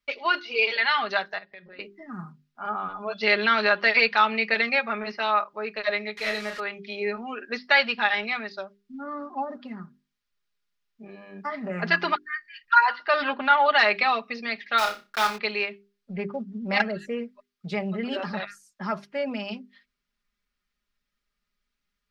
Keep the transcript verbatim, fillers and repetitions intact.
वो झेलना हो जाता है फिर भाई। अच्छा। हाँ, वो झेलना हो जाता है कि ये काम नहीं करेंगे, अब हमेशा वही करेंगे कि अरे मैं तो इनकी ये हूँ, रिश्ता ही दिखाएंगे हमेशा। हाँ, और क्या। हम्म। हद है अच्छा, हमारी। तुम्हारा आजकल रुकना हो रहा है क्या ऑफिस में एक्स्ट्रा काम के लिए? देखो मैं वैसे जनरली हफ्ते में